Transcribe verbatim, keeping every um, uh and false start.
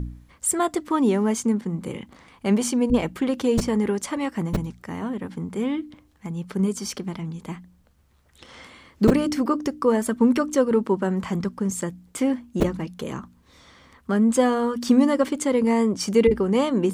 스마트폰 이용하시는 분들 엠비씨 미니 애플리케이션으로 참여 가능하니까요. 여러분들 많이 보내주시기 바랍니다. 노래 두 곡 듣고 와서 본격적으로 보밤 단독 콘서트 이어갈게요. 먼저 김윤아가 피처링한 지드래곤의